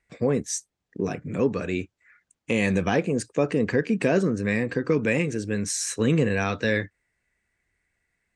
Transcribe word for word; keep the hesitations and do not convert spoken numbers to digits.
points like nobody. And the Vikings, fucking Kirky Cousins, man. Kirko Bangs has been slinging it out there.